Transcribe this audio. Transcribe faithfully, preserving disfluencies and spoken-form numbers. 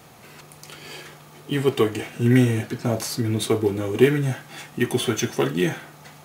И в итоге, имея пятнадцать минут свободного времени и кусочек фольги,